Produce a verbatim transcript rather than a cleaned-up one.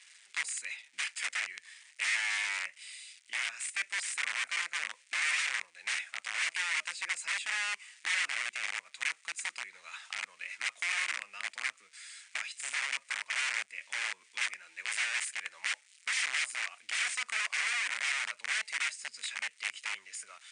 ポッセだったという、えー、いやステポッセはなかなかの名前なのでね、あとあれと私が最初に生で見ているのがトラックツーというのがあるので、まあ、こういうのはなんとなく、まあ、必然だったのかなって思うわけなんでございますけれども、まずは原作のあらゆるラインだとね照らしつつ喋っていきたいんですが、